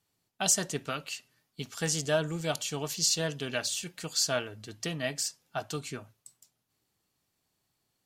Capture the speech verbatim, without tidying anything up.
À cette époque, il présida l'ouverture officielle de la succursale de Tenex à Tokyo.